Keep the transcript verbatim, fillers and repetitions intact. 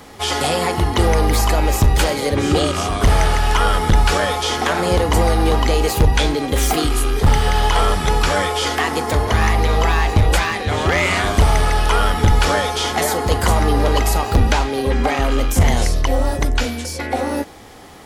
Hey, how you doing? You scum, it's a pleasure to meet. I'm the Grinch. I'm here to ruin your day, this will end in defeat. I'm the Grinch. I get to riding and riding and riding around. I'm the Grinch. That's what they call me when they talk about me around the town.